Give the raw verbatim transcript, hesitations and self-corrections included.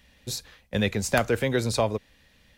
and they can snap their fingers and solve the